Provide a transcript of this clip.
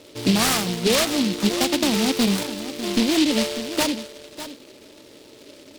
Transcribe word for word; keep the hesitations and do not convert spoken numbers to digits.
まあ養分に越したことはないから自分ではしっかり